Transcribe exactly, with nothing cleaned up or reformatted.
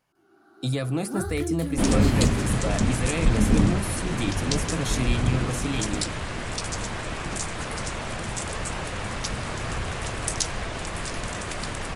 Я вновь настоятельно призываю правительство Израиля свернуть всю деятельность по расширению поселений.